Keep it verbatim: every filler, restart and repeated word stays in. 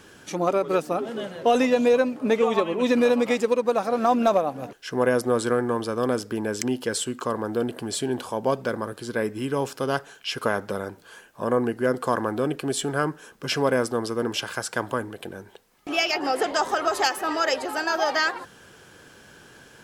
شماره برسان عالی جمیرم میگه او جبر او جمیرم میگه جبر بالاخره نام نبرآمد. شماری از ناظران نامزدان از بی‌نظمی که از سوی کارمندان کمیسیون انتخابات در مراکز رایدهی را افتاده شکایت دارند. آنان میگویند کارمندان کمیسیون هم به شماری از نامزدان مشخص کمپاین میکنند. یک ناظر داخل باشه اصلا ما را اجازه ندادن.